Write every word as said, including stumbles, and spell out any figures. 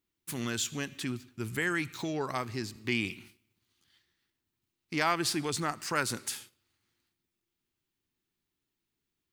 Faithfulness went to the very core of his being. He obviously was not present